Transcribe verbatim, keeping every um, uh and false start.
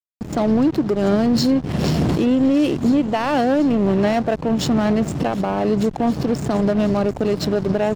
muito grande e me, me dá ânimo, né, para continuar nesse trabalho de construção da memória coletiva do Brasil.